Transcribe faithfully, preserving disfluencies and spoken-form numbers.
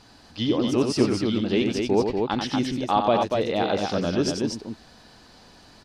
und Soziologie in Regensburg. Anschließend arbeitete er als Journalist und